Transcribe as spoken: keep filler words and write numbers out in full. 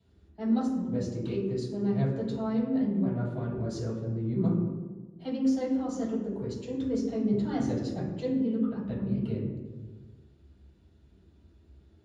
I must investigate this when I have the time and when I find myself in the humour." Having so far settled the question to his own entire satisfaction, he looked up at me again.